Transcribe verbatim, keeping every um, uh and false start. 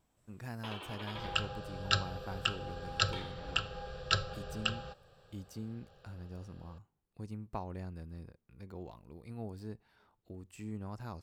你看它的菜单很多不提供 WiFi， 所以我原本有对应过已经已经啊那叫什么？我已经爆量的那个那个网络，因为我是五 G， 然后它有